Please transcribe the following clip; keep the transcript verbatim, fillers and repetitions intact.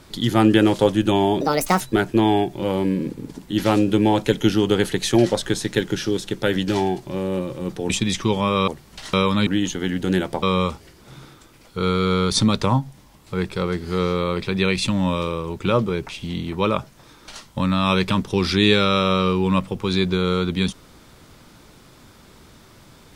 Ivan, bien entendu, dans, dans le staff. Maintenant, euh, Ivan demande quelques jours de réflexion parce que c'est quelque chose qui n'est pas évident euh, pour lui. Ce discours, euh, euh, on a... lui, je vais lui donner la parole. Euh, euh, ce matin, avec, avec, euh, avec la direction euh, au club, et puis voilà. On a avec un projet euh, où on a proposé de, de bien